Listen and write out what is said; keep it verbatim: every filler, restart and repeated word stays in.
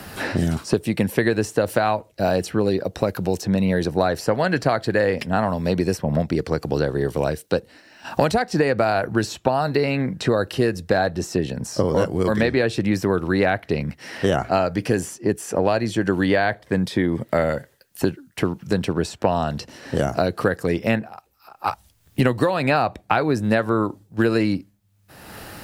Yeah. So if you can figure this stuff out, uh, it's really applicable to many areas of life. So I wanted to talk today, and I don't know, maybe this one won't be applicable to every area of life, but I want to talk today about responding to our kids' bad decisions. Oh, that will Or, or maybe I should use the word reacting. Yeah. Uh, because it's a lot easier to react than to, uh, to, to than to respond yeah. uh, correctly. And, I, you know, growing up, I was never really